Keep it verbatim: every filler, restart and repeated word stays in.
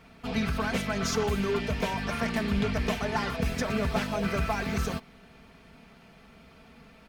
Be France, find so notable, a second notable alive. Turn your back on the values of